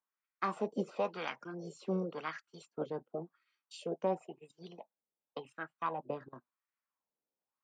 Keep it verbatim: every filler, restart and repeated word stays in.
Insatisfaite de la condition de l'artiste au Japon, Shota s'exile et s'installe à Berlin.